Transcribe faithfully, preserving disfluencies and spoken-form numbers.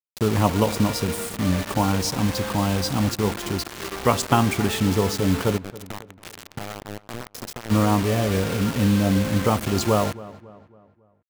So we have lots and lots of you know, choirs, amateur choirs, amateur orchestras. Brass band tradition is also incredible around the area in, in, um, in Bradford as well.